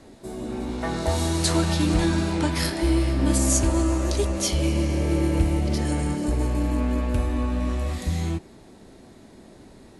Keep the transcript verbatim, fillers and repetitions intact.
Toi qui n'as pas cru ma solitude.